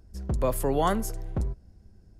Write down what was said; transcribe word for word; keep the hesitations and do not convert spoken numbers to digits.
But for once,